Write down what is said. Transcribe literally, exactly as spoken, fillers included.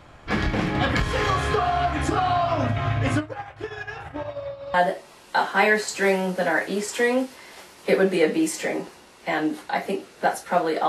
Had a higher string than our E string, it would be a B string, and I think that's probably all